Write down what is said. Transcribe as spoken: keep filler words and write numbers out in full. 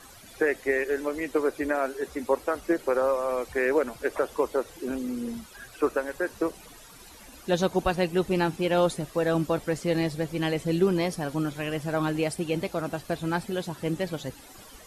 sé que el movimiento vecinal es importante para que, bueno, estas cosas mmm, surtan efecto. Los ocupas del club financiero se fueron por presiones vecinales el lunes. Algunos regresaron al día siguiente con otras personas y los agentes los echaron.